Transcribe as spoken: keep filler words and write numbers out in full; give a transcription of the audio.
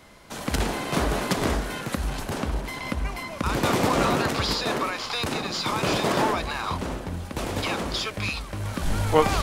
I'm not one hundred percent, but I think it is hydrogen chloride now. Yeah, it should be. Well,